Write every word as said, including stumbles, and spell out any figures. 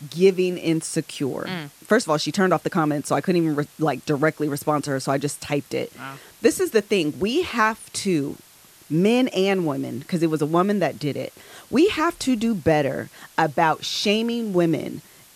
giving insecure. Mm. First of all, she turned off the comments, so I couldn't even re- like directly respond to her. So I just typed it. Wow. This is the thing. We have to, men and women, because it was a woman that did it. We have to do better about shaming women